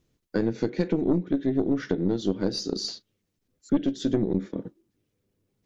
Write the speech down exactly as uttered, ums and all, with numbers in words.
Eine Verkettung unglücklicher Umstände, so heißt es, führte zu dem Unfall.